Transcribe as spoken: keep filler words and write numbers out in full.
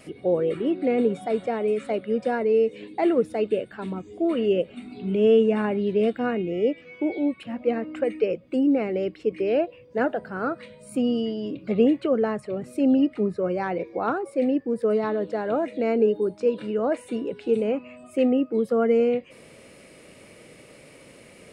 ဒီအော်တယ်လေနှမ်းတွေစိုက်ကြတယ်စိုက်ပြိုးကြတယ်အဲ့လိုစိုက်တဲ့အခါမှာကိုယ့်ရဲ့လေယာတွေတဲကနေဥဥဖြားဖြားထွက်တဲ့တီးနှံလည်းဖြစ်တယ်နောက်တစ်ခါစီတရင်ကြိုလာဆိုတော့စီမီပူဇော်ရတယ်ကွာစီမီပူဇော်ရတော့ကြတော့နှမ်းတွေကိုကြိတ်ပြီးတော့စီအဖြစ်နဲ့စီမီပူဇော်တယ်